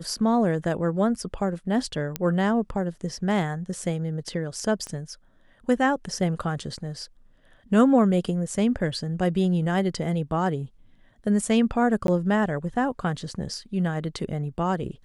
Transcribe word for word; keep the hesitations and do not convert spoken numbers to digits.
smaller that were once a part of Nestor were now a part of this man, the same immaterial substance, without the same consciousness, no more making the same person by being united to any body, than the same particle of matter without consciousness united to any body.